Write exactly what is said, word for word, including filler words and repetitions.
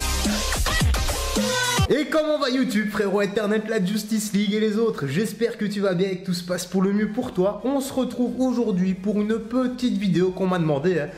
Et comment va YouTube, frérot internet, la Justice League et les autres? J'espère que tu vas bien et que tout se passe pour le mieux pour toi. On se retrouve aujourd'hui pour une petite vidéo qu'on m'a demandé, hein,